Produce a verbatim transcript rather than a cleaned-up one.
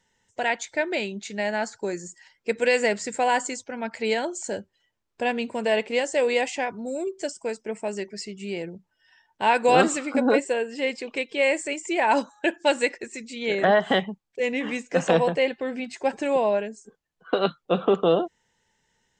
praticamente, né, nas coisas. Porque, por exemplo, se falasse isso para uma criança, para mim, quando eu era criança, eu ia achar muitas coisas para eu fazer com esse dinheiro. Agora você fica pensando, gente, o que que é essencial para fazer com esse dinheiro? É. Tendo em vista que eu só vou ter ele por vinte e quatro horas.